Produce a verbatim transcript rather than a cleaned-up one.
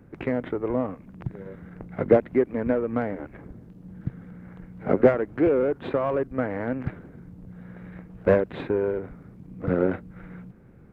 cancer of the lung. Yeah. I've got to get me another man. Yeah. I've got a good, solid man that's uh, uh,